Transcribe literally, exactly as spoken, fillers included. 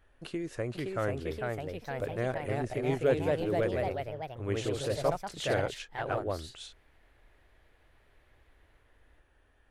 Thank you, thank you kindly. But now everything is ready for the wedding, and we shall set off to church at once.